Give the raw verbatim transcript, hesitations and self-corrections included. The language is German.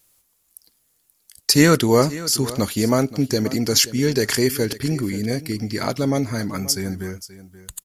Theodor sucht noch jemanden, der mit ihm das Spiel der Krefeld Pinguine gegen die Adler Mannheim ansehen will.